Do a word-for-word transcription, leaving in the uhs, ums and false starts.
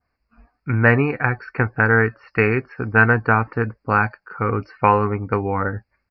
Many ex-Confederate states then adopted black codes following the war.